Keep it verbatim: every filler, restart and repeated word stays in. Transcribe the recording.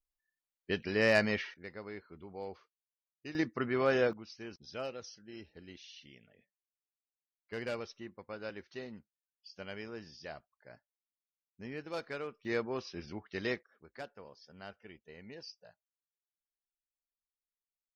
петляя меж вековых дубов или пробивая густые заросли лещины. Когда воски попадали в тень, становилась зябко. Но едва короткий обоз из двух телег выкатывался на открытое место,